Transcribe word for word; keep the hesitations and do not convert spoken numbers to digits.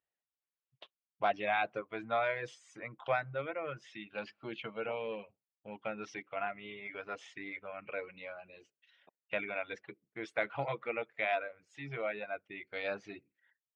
Vallenato, pues no de vez en cuando, pero sí lo escucho, pero como cuando estoy con amigos, así, como en reuniones, que a algunos les gu- gusta como colocar, sí, su vallenatico y así.